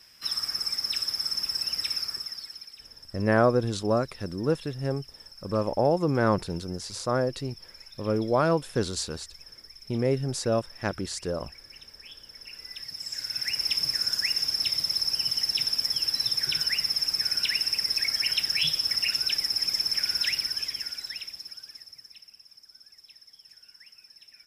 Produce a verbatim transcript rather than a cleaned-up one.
And now that his luck had lifted him above all the mountains in the society of a wild physicist, he made himself happy still.